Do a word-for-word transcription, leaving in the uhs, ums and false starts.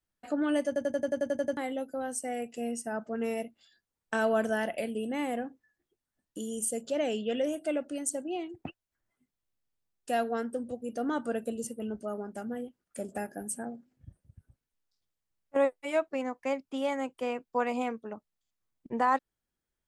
Como le trata a él, lo que va a hacer es que se va a poner a guardar el dinero y se quiere ir. Yo le dije que lo piense bien, que aguante un poquito más, pero es que él dice que él no puede aguantar más ya, que él está cansado. Pero yo opino que él tiene que, por ejemplo, dar